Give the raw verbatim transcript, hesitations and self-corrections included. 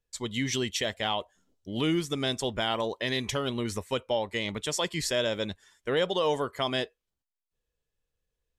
would usually check out, lose the mental battle, and in turn lose the football game. But just like you said, Evan, they're able to overcome it.